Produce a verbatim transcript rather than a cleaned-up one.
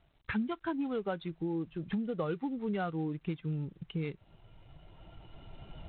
강력한 힘을 가지고 좀 좀 더 넓은 분야로 이렇게 좀 이렇게